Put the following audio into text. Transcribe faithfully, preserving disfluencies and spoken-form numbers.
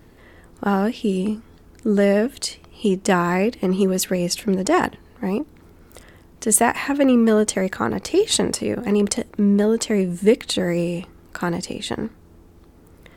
Well, he lived, he died, and he was raised from the dead, right? Does that have any military connotation to you? Any t- military victory connotation?